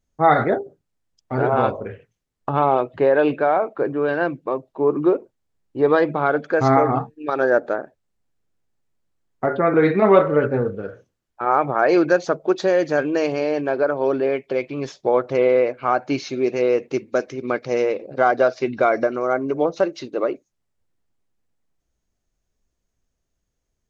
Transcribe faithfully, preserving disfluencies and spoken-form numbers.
हाँ क्या? अरे हाँ। बाप रे। हाँ, केरल का क- जो है ना ब- कुर्ग, ये भाई भारत का हाँ हाँ। स्कॉटलैंड माना जाता है। अच्छा, मतलब इतना बर्फ रहता है उधर? हाँ भाई, उधर सब कुछ है, झरने हैं, नगर हॉल है, ट्रेकिंग स्पॉट है, हाथी शिविर है, तिब्बती मठ है, राजा सीट गार्डन और अन्य बहुत सारी चीजें भाई।